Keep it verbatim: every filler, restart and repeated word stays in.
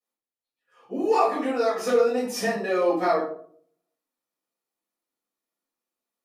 Welcome to another episode of the Nintendo Power